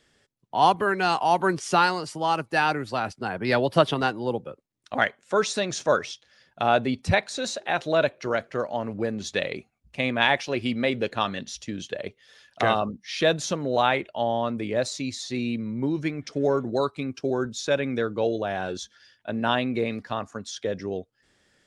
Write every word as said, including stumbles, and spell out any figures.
Auburn, uh, Auburn silenced a lot of doubters last night. But, yeah, we'll touch on that in a little bit. All right. First things first. Uh, the Texas athletic director on Wednesday came – actually, he made the comments Tuesday. Okay. Um, shed some light on the S E C moving toward, working toward setting their goal as a nine-game conference schedule